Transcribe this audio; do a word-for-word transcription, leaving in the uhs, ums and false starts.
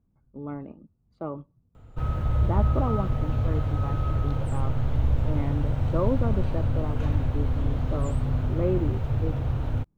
learning. So that's what I want to encourage you guys to think about. And those are the steps that I want to give you. So ladies, if